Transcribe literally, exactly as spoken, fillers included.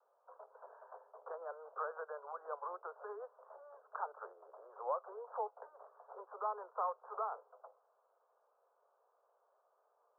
Kenyan President William Ruto says his country is working for peace in Sudan and South Sudan.